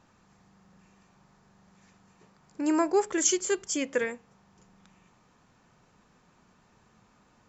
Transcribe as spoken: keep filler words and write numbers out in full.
не могу включить субтитры